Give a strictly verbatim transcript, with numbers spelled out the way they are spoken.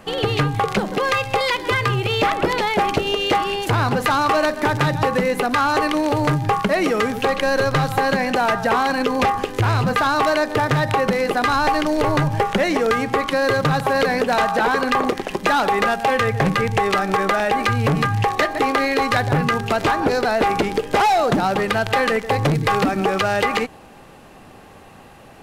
सांभ सांभ रखा कच दे समान नू यो फिकर वस रहिंदा जान नू सांभ सांभ रखा कच दे समान नू यो फिकर वस रहिंदा जान नू जावे न तड़क किते वंग वर्गी जट्टी मेली जट नू पतंग वर्गी ओ जावे न तड़क किते वंग वर्गी।